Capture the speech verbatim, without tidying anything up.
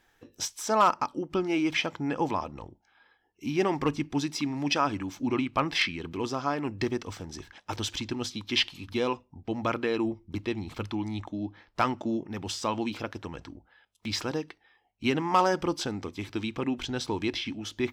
Zcela a úplně je však neovládnou. Jenom proti pozicím mudžáhidů v údolí Panjšír bylo zahájeno devět ofenziv, a to s přítomností těžkých děl, bombardérů, bitevních vrtulníků, tanků nebo salvových raketometů. Výsledek? Jen malé procento těchto výpadů přineslo větší úspěch